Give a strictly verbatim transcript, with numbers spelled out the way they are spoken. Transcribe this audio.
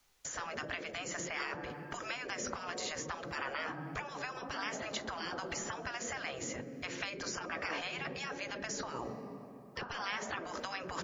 e da Previdência SEAP, por meio da Escola de Gestão do Paraná, promoveu uma palestra intitulada Opção pela Excelência, Efeitos sobre a Carreira e a Vida Pessoal. A palestra abordou a importância